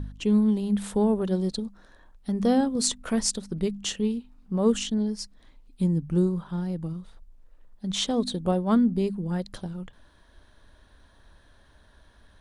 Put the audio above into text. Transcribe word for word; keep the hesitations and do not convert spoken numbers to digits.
June leaned forward a little, and there was the crest of the big tree, motionless in the blue high above, and sheltered by one big white cloud.